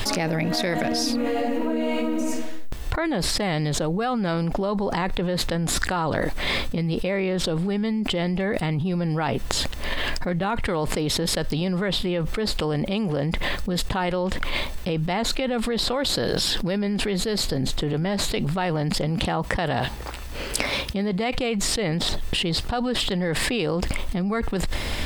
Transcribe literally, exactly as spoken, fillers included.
gathering service. Purna Sen is a well-known global activist and scholar in the areas of women, gender, and human rights. Her doctoral thesis at the University of Bristol in England was titled, A Basket of Resources, Women's Resistance to Domestic Violence in Calcutta. In the decades since, she's published in her field and worked with